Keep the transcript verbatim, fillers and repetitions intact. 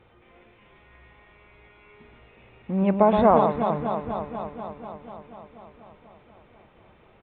Не, пожалуйста.